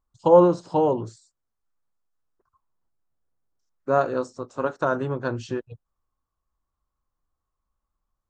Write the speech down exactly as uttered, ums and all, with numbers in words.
خالص خالص. لا يا اسطى، اتفرجت عليه ما كانش.